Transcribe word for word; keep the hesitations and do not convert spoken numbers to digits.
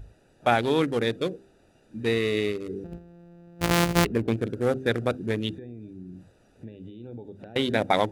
pago el boleto de, del concierto que va a hacer Bad Benito en Medellín o Bogotá y la pago